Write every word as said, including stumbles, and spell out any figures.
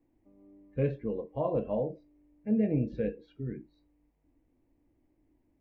First drill the pilot holes and then insert the screws.